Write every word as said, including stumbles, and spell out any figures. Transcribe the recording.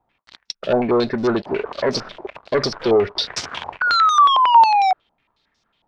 I'm going to build it out of, out of dirt.